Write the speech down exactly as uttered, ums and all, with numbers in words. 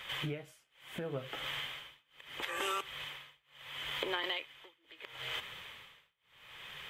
Yes, Philip. nine eight.